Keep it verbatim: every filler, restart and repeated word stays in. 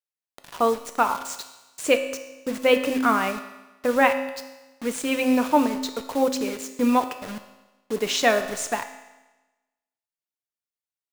Holds fast, sit with vacant eye, erect, receiving the homage of courtiers who mock him with a show of respect.